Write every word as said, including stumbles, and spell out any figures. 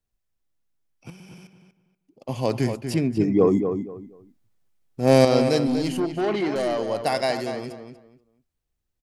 哦，对，镜子有有有。呃，那你一说玻璃的，我大概就能。